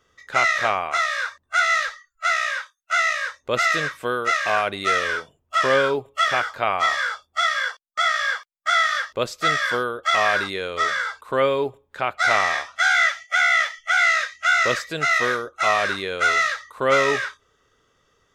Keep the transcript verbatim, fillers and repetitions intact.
Caca. Bustin' Fur Audio. Crow Caca. Bustin' Fur Audio. Crow Caca. Bustin' Fur Audio. Crow